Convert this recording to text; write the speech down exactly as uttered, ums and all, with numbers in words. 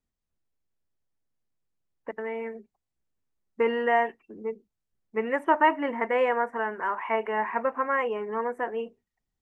تمام. بال... بال- بالنسبة طيب للهدايا مثلا او حاجة، حابة افهمها يعني اللي هو مثلا ايه،